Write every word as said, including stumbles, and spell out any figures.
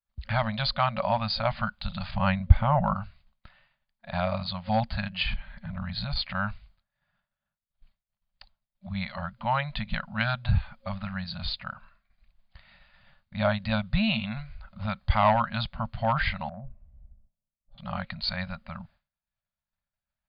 having just gone to all this effort to define power as a voltage and a resistor, we are going to get rid of the resistor. The idea being that power is proportional. So now I can say that the